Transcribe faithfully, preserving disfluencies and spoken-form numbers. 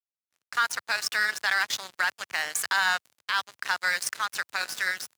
concert posters that are actual replicas of album covers, concert posters,